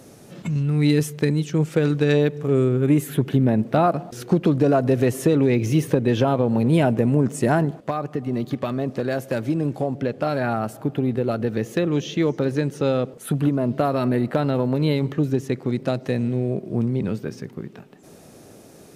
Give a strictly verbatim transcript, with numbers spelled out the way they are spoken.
Nu este niciun fel de uh, risc suplimentar. Scutul de la D V S-ul există deja în România de mulți ani. Parte din echipamentele astea vin în completarea scutului de la D V S-ul și o prezență suplimentară americană în România e un plus de securitate, nu un minus de securitate.